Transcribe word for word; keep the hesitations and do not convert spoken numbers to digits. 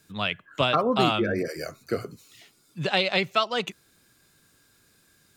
like, but I will be, um, yeah, yeah, yeah. Go ahead. I, I felt like